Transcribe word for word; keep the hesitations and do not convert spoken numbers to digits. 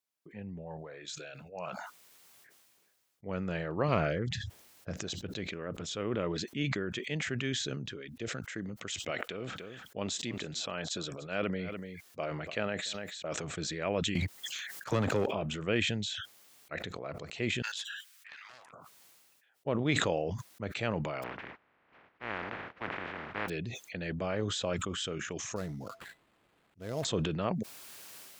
in more ways than one. When they arrived at this particular episode, I was eager to introduce them to a different treatment perspective, one steeped in sciences of anatomy, biomechanics, pathophysiology, clinical observations, practical applications, and more. What we call mechanobiology, in a biopsychosocial framework. They also did not